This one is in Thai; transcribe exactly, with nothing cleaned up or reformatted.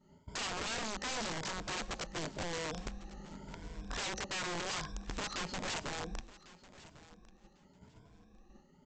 ก่อนหน้านี้ก็เห็นทำตัวปกติเลยใครจะไปรู้อ่ะว่าเขาคิดแบบนั้น